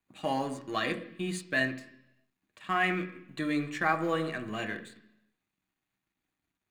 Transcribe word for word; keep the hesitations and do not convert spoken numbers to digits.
Paul's life, he spent time doing traveling and letters.